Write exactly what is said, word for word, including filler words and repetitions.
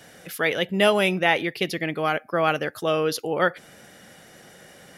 right? Like knowing that your kids are going to go out, grow out of their clothes, or